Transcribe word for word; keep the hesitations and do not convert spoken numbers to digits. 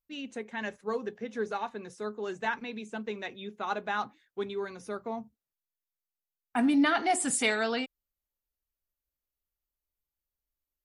to kind of throw the pitchers off in the circle? Is that maybe something that you thought about when you were in the circle? I mean, not necessarily.